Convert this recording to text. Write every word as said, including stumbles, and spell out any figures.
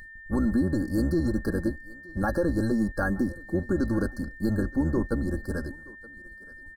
உன் வீடு எங்கே இருக்கிறது? நகர எல்லையை தாண்டி கூப்பிடு தூரத்தில் எங்கள் பூந்தோட்டம் இருக்கிறது.